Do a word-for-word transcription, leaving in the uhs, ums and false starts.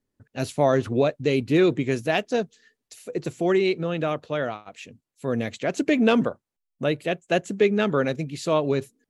as far as what they do, because that's a, it's a forty-eight million dollars player option for next year. That's a big number. Like that's, that's a big number. And I think you saw it with